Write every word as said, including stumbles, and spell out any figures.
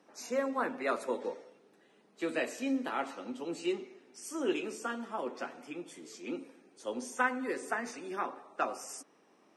千万不要错过，就在新达城中心四零三号展厅举行，从三月三十一号到四。